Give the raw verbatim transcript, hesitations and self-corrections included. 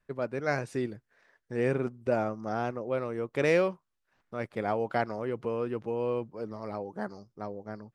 Que pateen las axilas. Verdad, mano. Bueno, yo creo. No, es que la boca no, yo puedo, yo puedo, pues, no, la boca no, la boca no.